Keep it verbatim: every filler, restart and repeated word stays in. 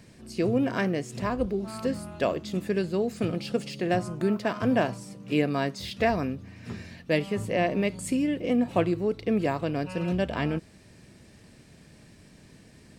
Redaktion eines Tagebuchs des deutschen Philosophen und Schriftstellers Günther Anders, ehemals Stern, welches er im Exil in Hollywood im Jahre neunzehnhunderteinundfünfzig